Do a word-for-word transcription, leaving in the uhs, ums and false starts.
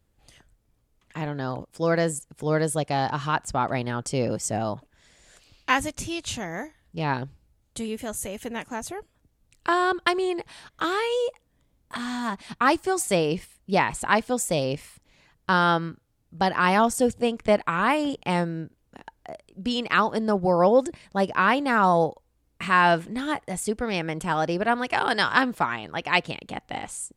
I don't know. Florida's Florida's like a, a hot spot right now too. So, as a teacher, yeah, do you feel safe in that classroom? Um, I mean, I, uh, I feel safe. Yes, I feel safe. Um, but I also think that I am being out in the world. Like I now have not a Superman mentality, but I'm like, oh no, I'm fine. Like I can't get this.